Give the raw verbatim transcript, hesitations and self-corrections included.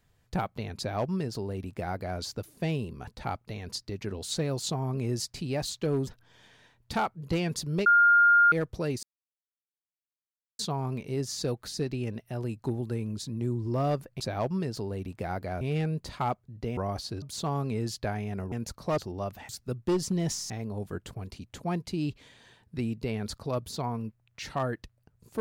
Top Dance album is Lady Gaga's The Fame. Top Dance digital sales song is Tiesto's Top Dance mix. Airplay song is Silk City and Ellie Goulding's New Love. This album is Lady Gaga, and Top Dance Ross's song is Diana Ross's Club Love Has the Business. Hangover twenty twenty, the dance club song chart